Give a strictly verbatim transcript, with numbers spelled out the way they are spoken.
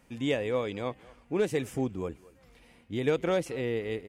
el día de hoy, ¿no? Uno es el fútbol y el otro es eh,